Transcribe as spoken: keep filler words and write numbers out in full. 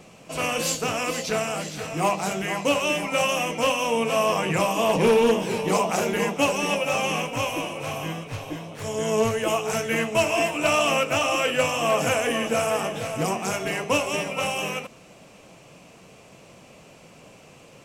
یا علی مولا مولا یا هو یا علی مولا مولا یا علی مولانا یا حیدر یا علی مولا